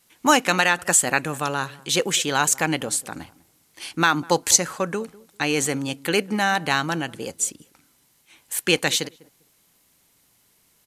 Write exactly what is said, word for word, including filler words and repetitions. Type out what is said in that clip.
Moje kamarádka se radovala, že už jí láska nedostane. Mám po přechodu a je ze mě klidná dáma nad věcí. V šedesát